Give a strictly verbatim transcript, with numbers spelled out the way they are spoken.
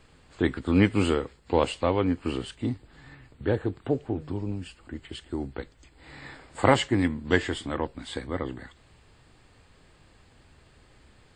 тъй като нито за плащава, нито за ски, бяха по-културно-исторически обекти. Фрашка ни беше с народ на север, аз бях